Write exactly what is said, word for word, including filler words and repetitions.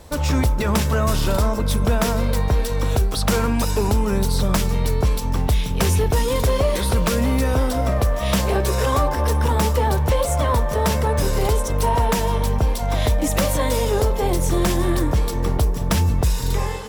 Чуть не провожал бы тебя по скверам и улицам. Если бы не ты, если бы не я, я бы громко, как гром, пела песню о том, как бы без тебя не спится, не любится.